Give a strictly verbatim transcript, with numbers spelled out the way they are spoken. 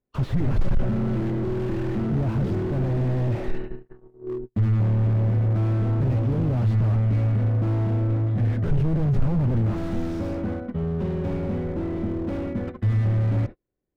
走ります。いや、走ったね。いよいよ明日、えー、九十連山を登ります。